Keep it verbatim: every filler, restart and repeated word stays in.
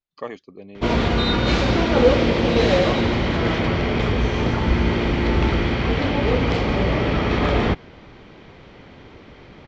kahjustada nii.